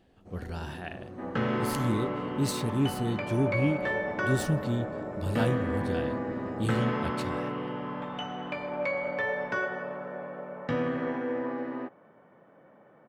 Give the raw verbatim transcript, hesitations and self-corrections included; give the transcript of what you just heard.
बढ़ रहा है। इसलिए इस शरीर से जो भी दूसरों की भलाई हो जाए यही अच्छा है।